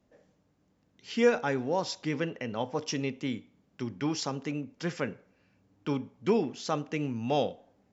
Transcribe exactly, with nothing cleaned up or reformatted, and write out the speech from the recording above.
Here I was given an opportunity to do something different, to do something more.